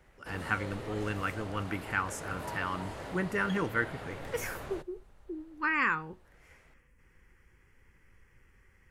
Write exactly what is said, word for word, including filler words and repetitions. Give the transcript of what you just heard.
and having them all in like the one big house out of town went downhill very quickly. Wow.